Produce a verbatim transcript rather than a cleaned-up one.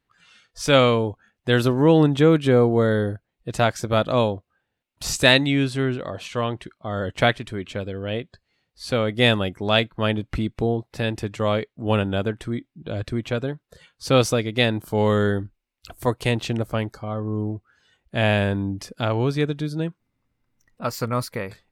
So there's a rule in JoJo where it talks about, oh, stand users are strong to are attracted to each other, right? So again, like like-minded people tend to draw one another to e- uh, to each other. So it's like, again, for for Kenshin to find Kaoru, and uh, what was the other dude's name? Uh, Sonosuke.